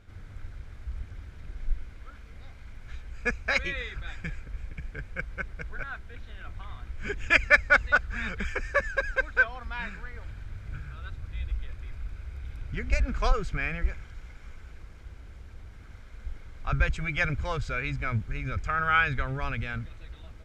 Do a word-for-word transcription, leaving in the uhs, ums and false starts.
Way back there. We're not fishing in a pond. Where's the automatic reel? Oh, that's for handicapped people. You're getting close, man. You're getting... I bet you we get him close, though. He's gonna he's gonna turn around. He's gonna run again.